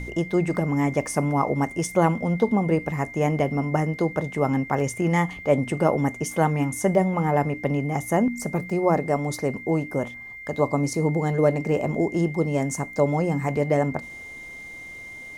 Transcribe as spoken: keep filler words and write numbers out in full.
Itu juga mengajak semua umat Islam untuk memberi perhatian dan membantu perjuangan Palestina dan juga umat Islam yang sedang mengalami penindasan seperti warga Muslim Uighur. Ketua Komisi Hubungan Luar Negeri M U I Bunian Saptomo yang hadir dalam